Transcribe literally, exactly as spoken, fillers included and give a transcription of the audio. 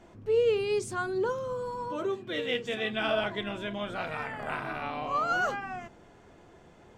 Písanlo. Por un pedete de nada que nos hemos agarrado.